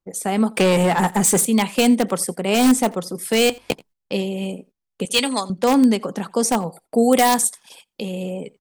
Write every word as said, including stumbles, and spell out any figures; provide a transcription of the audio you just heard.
sabemos que asesina gente por su creencia, por su fe, eh, que tiene un montón de otras cosas oscuras, eh,